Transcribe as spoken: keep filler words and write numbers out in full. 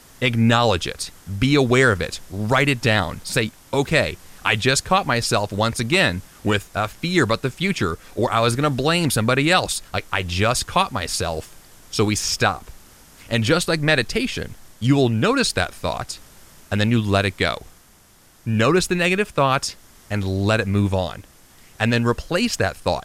acknowledge it, be aware of it, write it down, say, okay, I just caught myself once again with a fear about the future, or I was going to blame somebody else. Like, I just caught myself, so we stop. And just like meditation, you will notice that thought, and then you let it go. Notice the negative thought, and let it move on. And then replace that thought